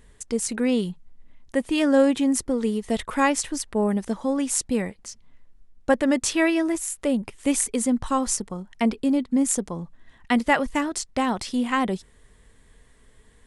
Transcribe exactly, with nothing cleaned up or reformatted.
disagree. The theologians believe that Christ was born of the Holy Spirit, but the materialists think this is impossible and inadmissible, and that without doubt he had a